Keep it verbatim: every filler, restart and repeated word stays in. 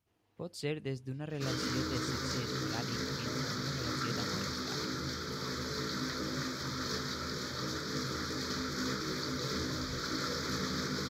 Pot ser des d'una relació de sexe esporàdic fins a una relació d'amor estable.